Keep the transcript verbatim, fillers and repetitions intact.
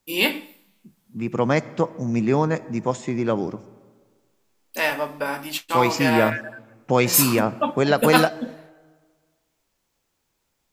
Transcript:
Sì? Vi prometto un milione di posti di lavoro. Eh, vabbè, diciamo che... Poesia, poesia, Esatto. quella, quella,